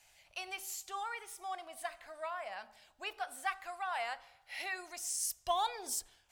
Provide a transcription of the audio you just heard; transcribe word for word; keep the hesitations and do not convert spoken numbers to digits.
In this story this morning with Zechariah, we've got Zechariah who responds